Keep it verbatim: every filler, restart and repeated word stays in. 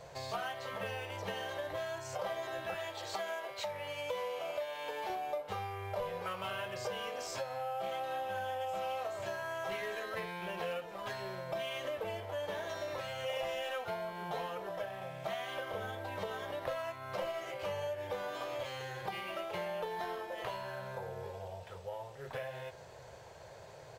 Watching birdies build a nest in the branches of a tree. In my mind I see the sun, hear the rippling of the river, hear the rippling of the river. And I wander, wander back, and I wander, wander back to the cabin on the hill, to the cabin on the hill, to wander back.